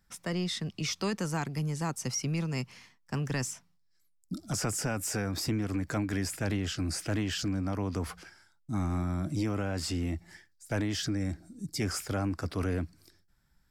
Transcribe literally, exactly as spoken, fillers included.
старейшин? И что это за организация Всемирный конгресс? Ассоциация Всемирный конгресс старейшин, старейшины народов э, Евразии, старейшины тех стран, которые